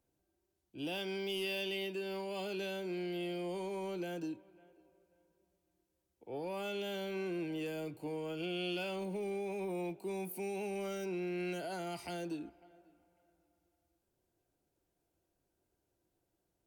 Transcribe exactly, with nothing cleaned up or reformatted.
لم يلد ولم يولد ولم يكن له كفوا أحد.